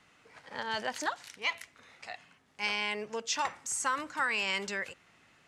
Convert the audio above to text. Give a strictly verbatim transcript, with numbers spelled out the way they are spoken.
Uh, that's enough? Yep. Okay. And we'll chop some coriander.